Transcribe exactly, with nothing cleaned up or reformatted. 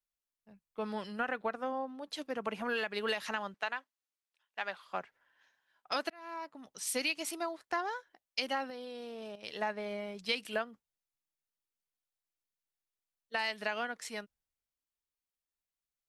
Como no recuerdo mucho, pero por ejemplo la película de Hannah Montana, la mejor. Otra como serie que sí me gustaba era de la de Jake Long, la del dragón occidental.